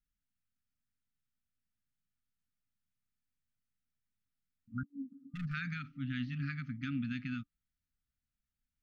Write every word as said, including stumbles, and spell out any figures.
عايزين حاجة، مش عايزين حاجة في الجنب ده كده.